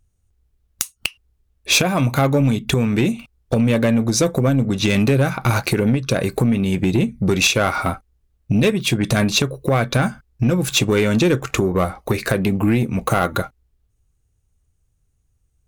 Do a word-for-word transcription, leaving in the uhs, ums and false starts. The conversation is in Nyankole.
Shaaha mukaaga omw'itumbi, omuyaga niguza kuba nigugyendera aha kilomita ikumi n'ibiri buri shaaha. N'ebicu bitandikye kukwata n'obufuki bweyongyere kutuuba kuhika diguri mukaaga.